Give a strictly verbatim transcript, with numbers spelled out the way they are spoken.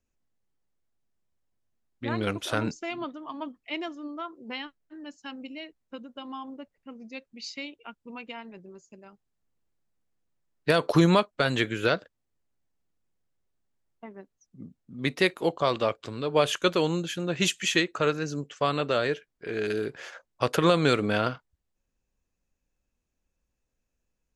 Yani Bilmiyorum çok sen. anımsayamadım ama en azından beğenmesem bile tadı damağımda kalacak bir şey aklıma gelmedi mesela. Ya kuymak bence güzel. Evet. Bir tek o kaldı aklımda. Başka da onun dışında hiçbir şey Karadeniz mutfağına dair e, hatırlamıyorum ya.